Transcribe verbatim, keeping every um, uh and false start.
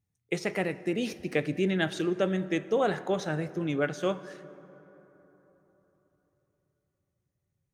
esa característica que tienen absolutamente todas las cosas de este universo